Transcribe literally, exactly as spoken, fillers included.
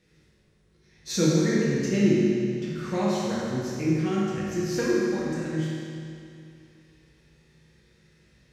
So we're going to continue to cross-reference in context. It's so important to understand.